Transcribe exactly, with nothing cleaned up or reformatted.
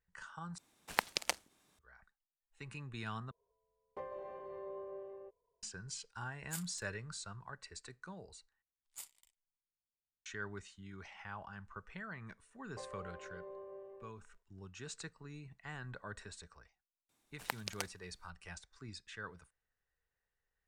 constantly thinking beyond the essence, I am setting some artistic goals. Share with you how I'm preparing for this photo trip, both logistically and artistically. If you enjoyed today's podcast, please share it with a friend.